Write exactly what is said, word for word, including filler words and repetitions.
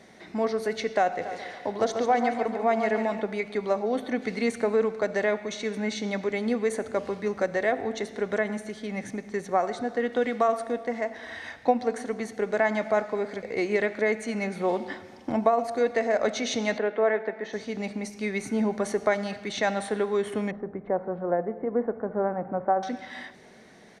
Можу зачитати. Облаштування, фарбування, ремонт об'єктів благоустрою, підрізка, вирубка дерев, кущів, знищення бур'янів, висадка, побілка дерев, участь в прибиранні стихійних сміттєзвалищ на території Балтської ОТГ, комплекс робіт з прибирання паркових і рекреаційних зон Балтської ОТГ, очищення тротуарів та пішохідних містків від снігу, посипання їх піщано-сольовою сумішю під час ожеледиці, висадка зелених насаджень,